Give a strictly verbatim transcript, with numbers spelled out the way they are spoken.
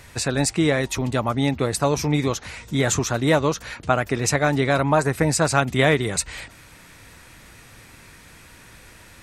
Zelensky ha hecho un llamamiento a Estados Unidos y a sus aliados para que les hagan llegar más defensas antiaéreas.